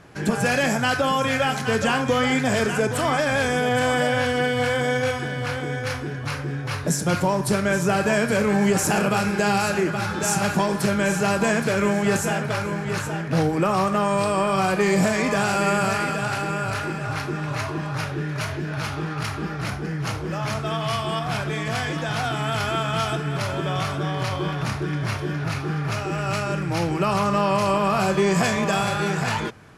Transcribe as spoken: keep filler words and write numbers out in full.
تو زره نداری وقت جنگ و این هرز توه، اسم فاطمه زده به روی سربند علی، اسم فاطمه زده به روی سر مولانا علی حیدر. مولانا علی حیدر.